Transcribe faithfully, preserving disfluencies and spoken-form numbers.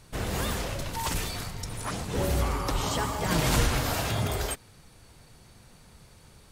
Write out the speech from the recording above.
Shut down.